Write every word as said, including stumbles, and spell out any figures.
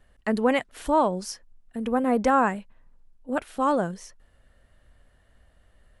And when it falls, and when I die, what follows?